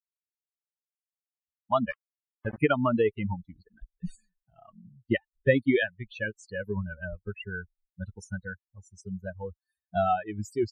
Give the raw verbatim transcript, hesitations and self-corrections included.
Monday. Had the kid on Monday, came home Tuesday night. Um, yeah, thank you. And big shouts to everyone at uh, Berkshire Medical Center, Health Systems, that whole, uh, it was, it was